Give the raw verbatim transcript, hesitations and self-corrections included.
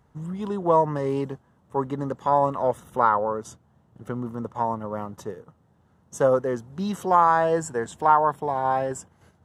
really well made for getting the pollen off the flowers and for moving the pollen around too. So there's bee flies, there's flower flies,